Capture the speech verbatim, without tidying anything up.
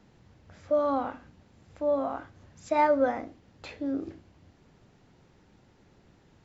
four, four, seven, two.